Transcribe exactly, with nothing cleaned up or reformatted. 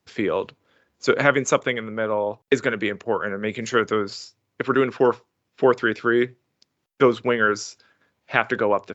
field. So having something in the middle is going to be important, and making sure that those, if we're doing four four three three, those wingers have to go up the